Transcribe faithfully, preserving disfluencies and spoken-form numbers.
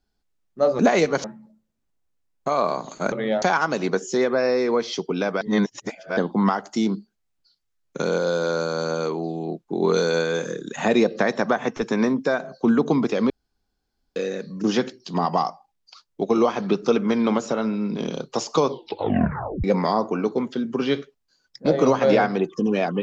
نظري لا يبقى اه يعني. فيها عملي، بس هي بقى وش كلها بقى اتنين يكون معاك تيم. آه والهاريه بتاعتها بقى حته ان انت كلكم بتعملوا بروجكت مع بعض، وكل واحد بيطلب منه مثلا تاسكات يجمعوها كلكم في البروجكت. ممكن أيوة واحد فاهم. يعمل التاني ما يعمل